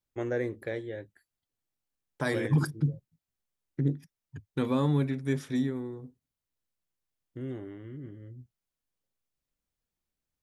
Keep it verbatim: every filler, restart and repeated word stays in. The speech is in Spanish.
Mandar en kayak. Está Bueno, loco. Nos vamos a morir de frío. mm,